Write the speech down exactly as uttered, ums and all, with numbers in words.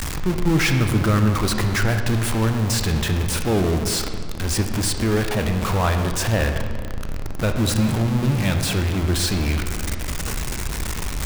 The portion of the garment was contracted for an instant in its folds, as if the spirit had inclined its head. That was the only answer he received.